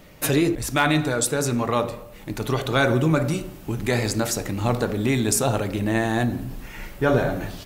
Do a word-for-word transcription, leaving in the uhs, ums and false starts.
فريد اسمعني انت يا استاذ، المره دي انت تروح تغير هدومك دي وتجهز نفسك النهارده بالليل لسهره جنان. يلا يا امال.